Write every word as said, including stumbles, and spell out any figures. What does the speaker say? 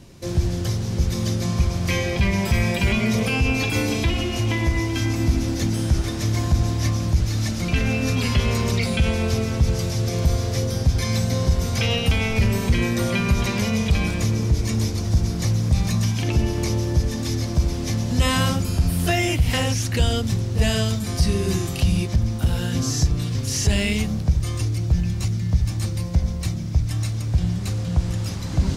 Come down to keep us sane.